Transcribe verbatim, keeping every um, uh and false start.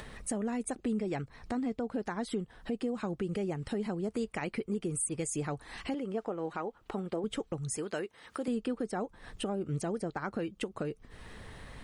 就拉側邊嘅人，但係到佢打算去叫後邊嘅人退後一啲解決呢件事嘅時候，喺另一個路口碰到速龍小隊，佢哋叫佢走，再唔走就打佢捉佢。